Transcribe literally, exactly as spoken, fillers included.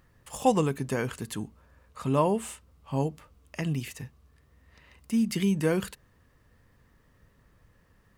goddelijke deugden toe: geloof, hoop en liefde. Die drie deugden